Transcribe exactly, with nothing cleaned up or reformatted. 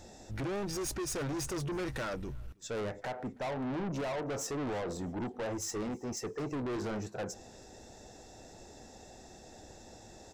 Grandes especialistas do mercado. Isso aí, a capital mundial da celulose. O Grupo R C N tem setenta e dois anos de tradição.